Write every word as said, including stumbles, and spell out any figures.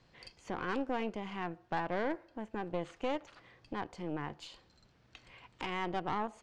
So I'm going to have butter with my biscuit, not too much. And I've also